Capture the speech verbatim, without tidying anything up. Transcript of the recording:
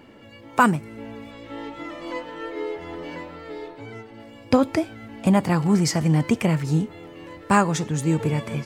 Πάμε! Τότε ένα τραγούδι σαν δυνατή κραυγή πάγωσε τους δύο πειρατές.